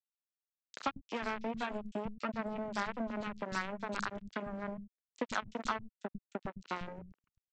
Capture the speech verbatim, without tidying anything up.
Trotz ihrer Rivalität unternehmen beide Männer gemeinsame Anstrengungen, sich auf den Aufstieg zu befreien.